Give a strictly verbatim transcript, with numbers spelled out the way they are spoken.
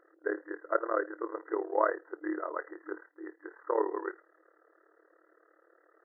There's just, I don't know, it just doesn't feel right to do that. Like, it's just, it's just so horrific.